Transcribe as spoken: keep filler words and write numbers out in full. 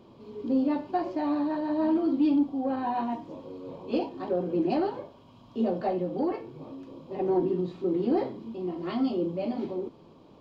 Mirat pasar-los bien cuats. Eh, alors veneva, i el caire veure, la nòvia los floria, en anant i en venent.